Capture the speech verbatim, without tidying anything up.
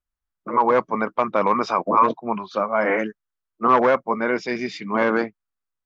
No me voy a poner pantalones aguados como los usaba él. No me voy a poner el seis diecinueve.